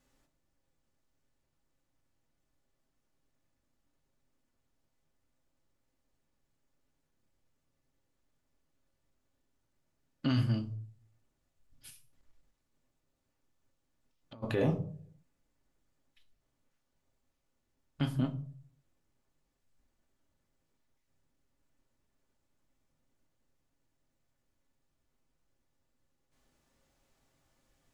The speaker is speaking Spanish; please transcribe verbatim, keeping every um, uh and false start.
Ujú. Ok. Ujú.